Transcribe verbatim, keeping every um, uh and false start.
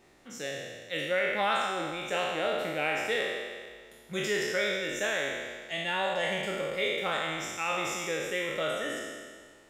It very possibly beats out the other two guys too, which is crazy to say. And now that he took a pay cut and he's obviously going to stay with us this